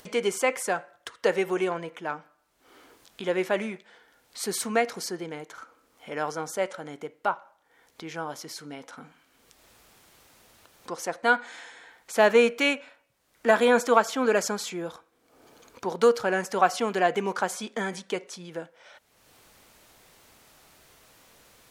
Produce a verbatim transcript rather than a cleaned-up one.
des sexes, tout avait volé en éclats. Il avait fallu se soumettre ou se démettre, et leurs ancêtres n'étaient pas du genre à se soumettre. Pour certains, ça avait été la réinstauration de la censure, pour d'autres l'instauration de la démocratie indicative.